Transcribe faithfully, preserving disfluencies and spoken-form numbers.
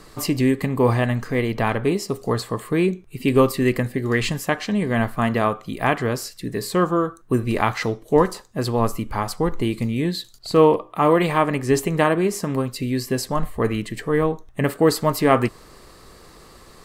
Once you do, you can go ahead and create a database, of course, for free. If you go to the configuration section, you're going to find out the address to this server with the actual port, as well as the password that you can use. So I already have an existing database, so I'm going to use this one for the tutorial. And of course, once you have the